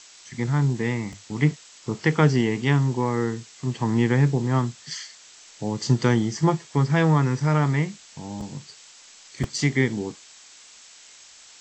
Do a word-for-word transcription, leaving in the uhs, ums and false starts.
주긴 하는데, 우리 여태까지 얘기한 걸 좀 정리를 해보면, 어, 진짜 이 스마트폰 사용하는 사람의, 어, 규칙을 뭐,